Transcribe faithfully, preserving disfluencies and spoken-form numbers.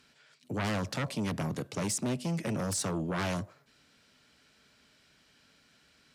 while talking about the placemaking and also while